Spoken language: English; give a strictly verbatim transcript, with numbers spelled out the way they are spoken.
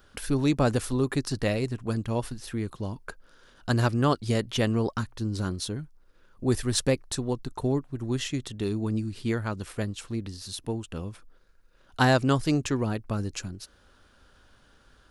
fully by the felucca today that went off at three o'clock, and have not yet General Acton's answer with respect to what the court would wish you to do when you hear how the French fleet is disposed of, I have nothing to write by the trans.